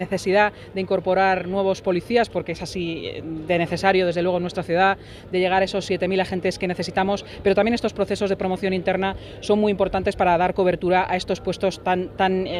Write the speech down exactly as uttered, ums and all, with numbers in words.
Necesidad de incorporar nuevos policías, porque es así de necesario desde luego en nuestra ciudad, de llegar a esos siete mil agentes que necesitamos, pero también estos procesos de promoción interna son muy importantes para dar cobertura a estos puestos tan, tan